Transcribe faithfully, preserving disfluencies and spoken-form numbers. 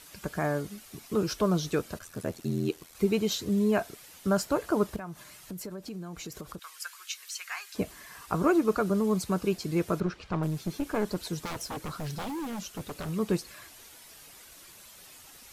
такая, ну и что нас ждет, так сказать. И ты видишь не настолько вот прям консервативное общество, в котором закручены все гайки, а вроде бы как бы, ну вон, смотрите, две подружки там, они хихикают, обсуждают свои похождения, что-то там, ну то есть